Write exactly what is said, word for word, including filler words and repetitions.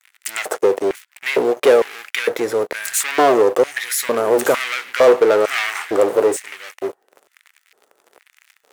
नहीं वो क्या क्या चीज होता है, सोना होता है, सोना उसका गाल पे लगा, गाल पर ऐसे लगाते हैं।